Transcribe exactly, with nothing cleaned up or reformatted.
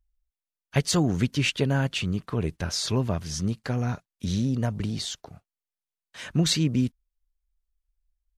Ať jsou vytištěná či nikoli, ta slova vznikala jí na blízku. Musí být